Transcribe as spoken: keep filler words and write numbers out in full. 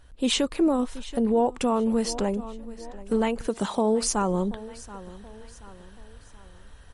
He shook him off and walked on whistling the length of the whole salon.